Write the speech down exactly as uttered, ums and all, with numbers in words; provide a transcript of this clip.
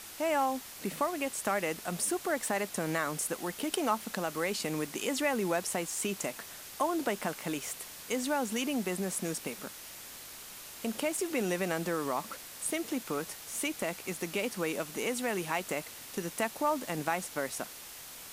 Hey all! Before we get started, I'm super excited to announce that we're kicking off a collaboration with the Israeli website C-Tech, owned by Kalkalist, Israel's leading business newspaper. In case you've been living under a rock, simply put, C-Tech is the gateway of the Israeli high-tech to the tech world and vice versa.